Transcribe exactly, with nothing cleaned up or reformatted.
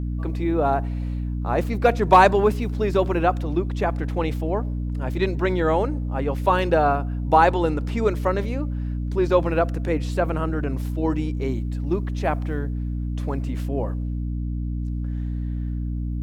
Welcome to you. Uh, uh, if you've got your Bible with you, please open it up to Luke chapter twenty-four. Uh, if you didn't bring your own, uh, you'll find a Bible in the pew in front of you. Please open it up to page seven hundred forty-eight. Luke chapter twenty-four.